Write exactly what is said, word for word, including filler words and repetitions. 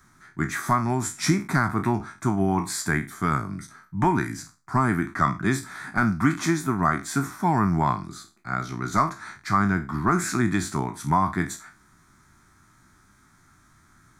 which funnels cheap capital towards state firms, bullies private companies, and breaches the rights of foreign ones. As a result, China grossly distorts markets